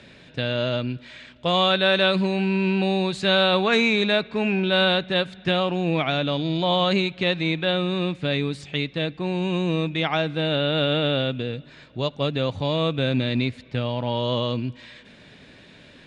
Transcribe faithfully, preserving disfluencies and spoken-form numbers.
قال لهم موسى ويلكم لا تفتروا على الله كذبا فيسحتكم بعذاب وقد خاب من افترى.